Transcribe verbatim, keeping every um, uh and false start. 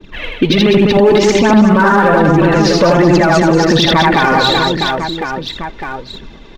e de leitores que amaram ouvir as histórias e as músicas de Cacau.